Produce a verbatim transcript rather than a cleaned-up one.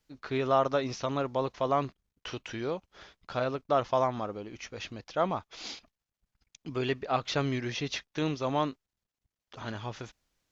Kıyılarda insanlar balık falan tutuyor. Kayalıklar falan var böyle üç beş metre ama böyle bir akşam yürüyüşe çıktığım zaman hani hafif